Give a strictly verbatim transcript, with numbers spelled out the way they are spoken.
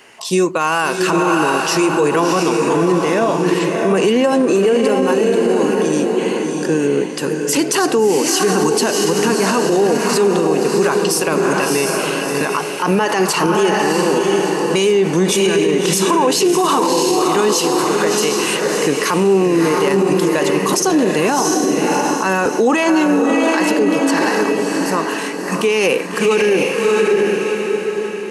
기후가 가뭄, 뭐 주의보 이런 건 없는데요. 뭐 일 년, 이 년 전만 해도 이 그 저 세차도 집에서 못, 차, 못 하게 하고 그 정도로 이제 물 아껴 쓰라고, 그다음에 그 앞마당 잔디에도 매일 물주의를 이렇게 서로 신고하고 뭐 이런 식으로까지 그 가뭄에 대한 위기가 좀 컸었는데요. 아, 올해는 아직은 괜찮아요. 그래서 그게 그거를